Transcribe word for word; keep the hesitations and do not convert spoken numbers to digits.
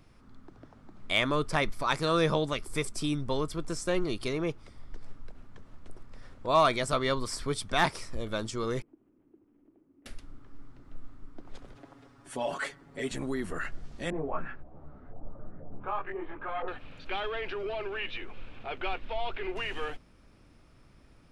Ammo type. I can only hold like fifteen bullets with this thing. Are you kidding me? Well, I guess I'll be able to switch back eventually. Falk, Agent Weaver, anyone? Copy, Agent Carter. Sky Ranger one reads you. I've got Falk and Weaver.